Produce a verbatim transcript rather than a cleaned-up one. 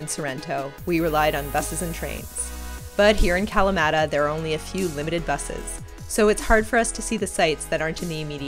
In Sorrento, we relied on buses and trains. But here in Kalamata, there are only a few limited buses, so it's hard for us to see the sights that aren't in the immediate